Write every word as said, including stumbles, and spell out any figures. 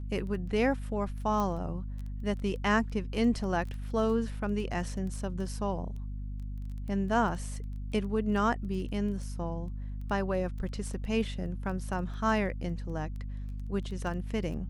It would therefore follow that the active intellect flows from the essence of the soul, and thus it would not be in the soul by way of participation from some higher intellect which is unfitting.